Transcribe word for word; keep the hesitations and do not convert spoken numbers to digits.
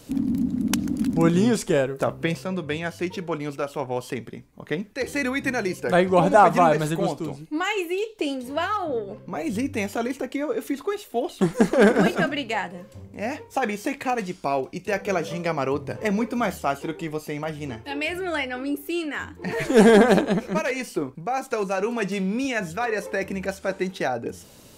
Bolinhos quero. Tá, pensando bem, aceite bolinhos da sua avó sempre, ok? Terceiro item na lista. Vai engordar, vai, mas é gostoso. Mais itens, uau! Mais itens, essa lista aqui eu, eu fiz com esforço. Muito obrigada. É, sabe, ser cara de pau e ter aquela ginga marota é muito mais fácil do que você imagina. É mesmo, Lennon? Me ensina. Para isso, basta usar uma de minhas várias técnicas patenteadas.